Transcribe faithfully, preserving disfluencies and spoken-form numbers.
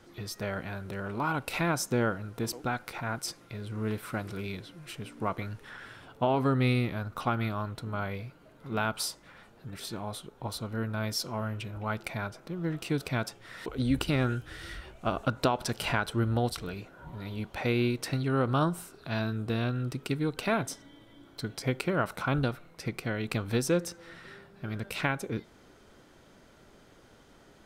is there, and there are a lot of cats there, and this black cat is really friendly. She's rubbing all over me and climbing onto my laps. And there's also also a very nice orange and white cat. They're very cute cat. You can uh, adopt a cat remotely. You pay ten euro a month, and then they give you a cat to take care of, kind of take care. You can visit. I mean, the cat is